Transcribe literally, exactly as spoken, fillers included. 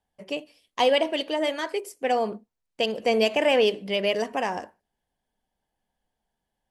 Es que hay varias películas de Matrix, pero ten- tendría que revi- reverlas para